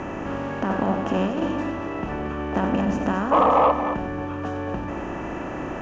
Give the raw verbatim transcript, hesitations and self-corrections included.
tap OK, tap install.